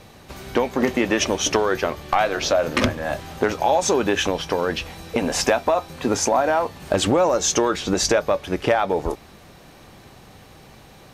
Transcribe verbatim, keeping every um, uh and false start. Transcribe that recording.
Don't forget the additional storage on either side of the dinette. There's also additional storage in the step up to the slide out, as well as storage to the step up to the cab over.